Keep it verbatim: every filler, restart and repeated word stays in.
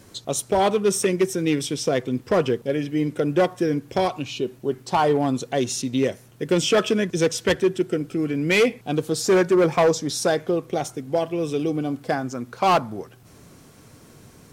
as part of the Saint Kitts and Nevis recycling project that is being conducted in partnership with Taiwan's I C D F. The construction is expected to conclude in May, and the facility will house recycled plastic bottles, aluminum cans, and cardboard.